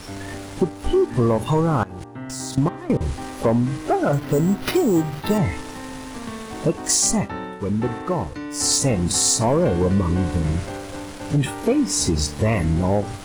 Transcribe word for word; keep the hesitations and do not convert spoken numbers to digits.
The people of Horizon smile from birth until death, except when the gods send sorrow among them, and faces then of